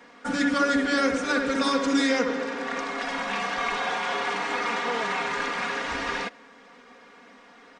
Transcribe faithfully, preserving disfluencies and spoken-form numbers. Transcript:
Very fair, selected launch of the year.